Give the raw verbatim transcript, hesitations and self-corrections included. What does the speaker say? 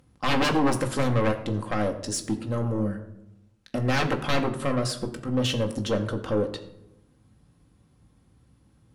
Already was the flame erect and quiet to speak no more, and now departed from us with the permission of the gentle poet.